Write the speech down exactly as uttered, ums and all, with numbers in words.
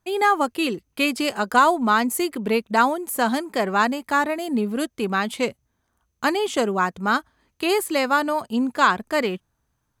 કંપનીના વકીલ, કે જે અગાઉ માનસિક બ્રેકડાઉન સહન કરવાને કારણે નિવૃત્તિમાં છે, અને શરૂઆતમાં કેસ લેવાનો ઇનકાર કરે.